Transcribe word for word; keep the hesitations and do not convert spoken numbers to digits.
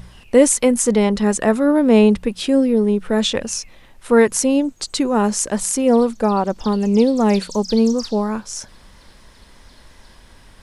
This incident has ever remained peculiarly precious, for it seemed to us a seal of God upon the new life opening before us.